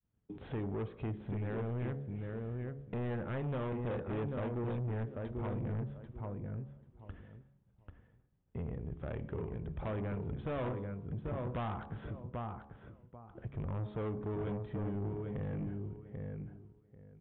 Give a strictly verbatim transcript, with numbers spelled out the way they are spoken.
say worst case scenario here, scenario here, and I know and that I if know I go in here, if I go polygons, in here to polygons, and if I go into polygons themselves, polygons themselves, box, box, I can also go into and and